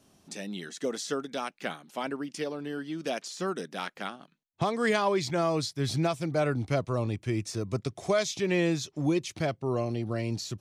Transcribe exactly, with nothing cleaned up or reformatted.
ten years. Go to Serta dot com. Find a retailer near you. That's Serta dot com. Hungry Howie's knows there's nothing better than pepperoni pizza, but the question is, which pepperoni reigns supreme?